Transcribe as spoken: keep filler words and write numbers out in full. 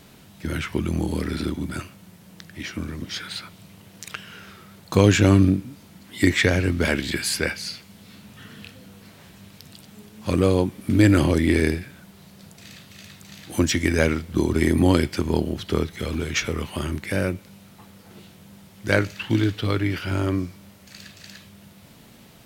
که مشغول مبارزه بودن، ایشون رو میشناسم. کاشان یک شهر برجسته است. حالا منهای اونچه که در دوره ما اتفاق افتاد که حالا اشاره خواهم کرد، در طول تاریخ هم